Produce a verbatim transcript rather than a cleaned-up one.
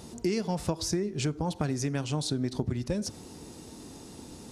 et renforcée, je pense, par les émergences métropolitaines.